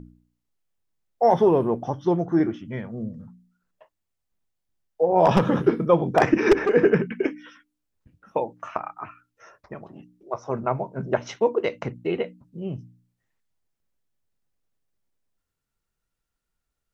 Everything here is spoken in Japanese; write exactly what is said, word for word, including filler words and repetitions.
ああ、そうだそうだ、カツオも食えるしね。うん。ああ、飲むんかい。そうか。でもね、まあ、そんなもん、いや、四国で決定で。うん。